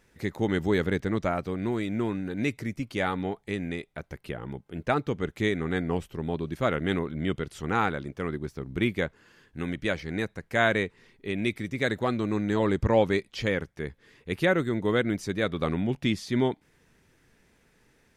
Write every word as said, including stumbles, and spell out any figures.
che, come voi avrete notato, noi non né critichiamo e né attacchiamo. Intanto perché non è nostro modo di fare, almeno il mio personale all'interno di questa rubrica. Non mi piace né attaccare e né criticare quando non ne ho le prove certe. È chiaro che un governo insediato da non moltissimo